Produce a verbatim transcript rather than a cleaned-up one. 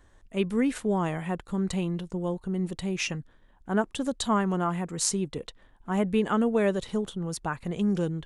A brief wire had contained the welcome invitation, and up to the time when I had received it, I had been unaware that Hilton was back in England.